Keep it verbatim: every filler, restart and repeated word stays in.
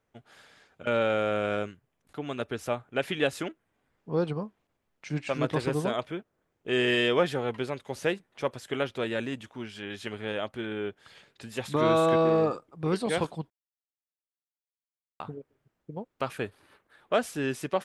Euh, comment on appelle ça? L'affiliation, Ouais, dis-moi. Tu, tu ça veux te lancer m'intéresse dedans? un peu. Et ouais, j'aurais besoin de conseils, tu vois, parce que là, je dois y aller. Du coup, j'ai- j'aimerais un peu te dire ce que, ce que j'ai Bah, bah sur le vas-y, on se cœur. raconte. Ah, C'est bon? parfait. Ouais, c'est c'est parfait.